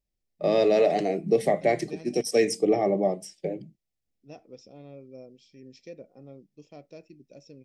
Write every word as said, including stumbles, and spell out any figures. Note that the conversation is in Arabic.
اه لا لا، انا الدفعه بتاعتي انا كمبيوتر ساينس كلها على بعض، فاهم. لا بس انا لا- مش مش كده، انا الدفعه بتاعتي بتقسم